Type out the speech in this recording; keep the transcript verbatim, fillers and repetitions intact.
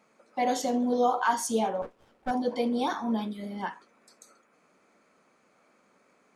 pero se mudó a Seattle cuando tenía un año de edad.